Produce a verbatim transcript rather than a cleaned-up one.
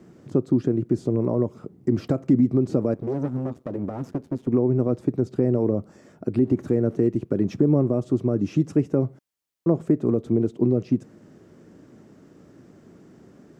so zuständig bist, sondern auch noch im Stadtgebiet Münsterwald mehr Sachen machst. Bei den Baskets bist du, glaube ich, noch als Fitnesstrainer oder Athletiktrainer tätig. Bei den Schwimmern warst du es mal, die Schiedsrichter noch fit oder zumindest unseren Schiedsrichter.